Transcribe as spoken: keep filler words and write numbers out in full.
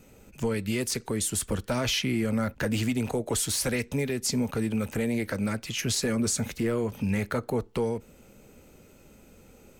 dvoje djece koji su sportaši i ona, kad ih vidim koliko su sretni, recimo kad idu na treninge, kad natječu se, onda sam htio nekako to